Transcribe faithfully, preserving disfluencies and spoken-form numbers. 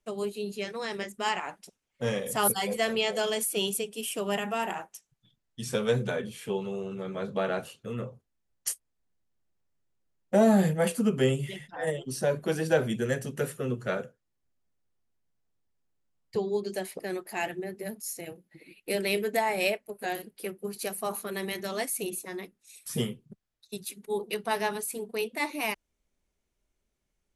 Show hoje em dia não é mais barato. É, Saudade da minha adolescência que show era barato. isso é verdade. Show não, não é mais barato, não, não. Ai, mas tudo bem. É caro. É, isso é coisas da vida, né? Tudo tá ficando caro. Tudo tá ficando caro, meu Deus do céu. Eu lembro da época que eu curtia forró na minha adolescência, né? Sim. Que, tipo, eu pagava cinquenta reais